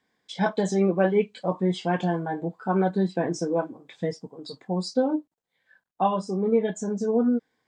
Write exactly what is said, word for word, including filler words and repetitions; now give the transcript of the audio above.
Ich habe deswegen überlegt, ob ich weiterhin mein Buchkram natürlich bei Instagram und Facebook und so poste, auch so Mini-Rezensionen.